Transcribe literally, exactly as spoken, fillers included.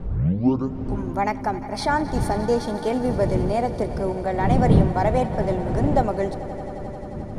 வணக்கம். பிரசாந்தி ஃபவுண்டேஷன் கேள்வி பதில் நேரத்திற்கு உங்கள் அனைவரையும் வரவேற்பதில் மிகுந்த மகிழ்ச்சி.